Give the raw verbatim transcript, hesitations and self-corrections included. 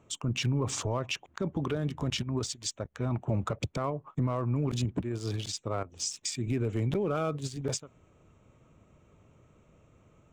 continua forte, Campo Grande continua se destacando como capital e maior número de empresas registradas. Em seguida vem Dourados e dessa